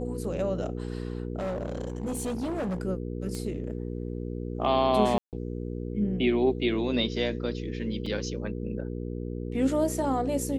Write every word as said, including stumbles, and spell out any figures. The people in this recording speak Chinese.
左右的，呃，那些英文的歌曲。哦，就是，嗯，比如比如哪些歌曲是你比较喜欢听的？比如说像类似